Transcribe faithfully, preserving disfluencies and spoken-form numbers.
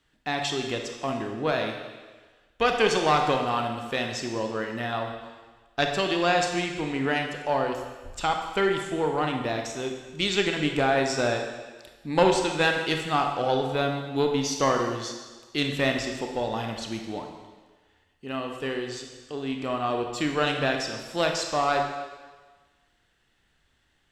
actually gets underway. But there's a lot going on in the fantasy world right now. I told you last week when we ranked our top thirty-four running backs that these are going to be guys that most of them, if not all of them, will be starters in fantasy football lineups week one. You know, if there's a league going on with two running backs in a flex spot,